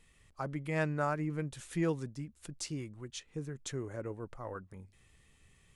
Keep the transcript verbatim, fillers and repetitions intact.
I began not even to feel the deep fatigue which hitherto had overpowered me.